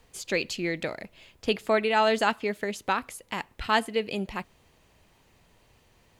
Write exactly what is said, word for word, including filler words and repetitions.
straight to your door. Take forty dollars off your first box at positive impact.